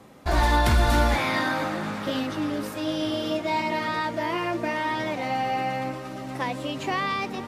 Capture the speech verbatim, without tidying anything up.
Can't you see that I burn brighter? 'Cause you tried to